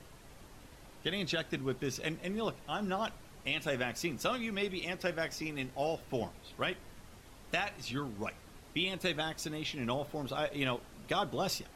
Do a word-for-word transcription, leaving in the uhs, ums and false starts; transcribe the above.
Getting injected with this, and, and look, I'm not anti-vaccine. Some of you may be anti-vaccine in all forms, right? That is your right. Be anti-vaccination in all forms. I, you know, God bless you.